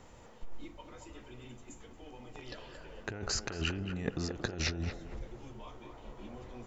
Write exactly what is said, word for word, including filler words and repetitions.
как скажи мне закажи